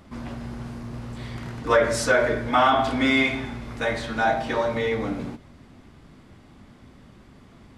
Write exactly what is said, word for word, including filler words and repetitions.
Like a second mom to me. Thanks for not killing me when